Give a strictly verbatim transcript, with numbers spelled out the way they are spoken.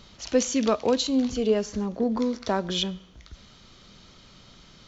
спасибо очень интересно google также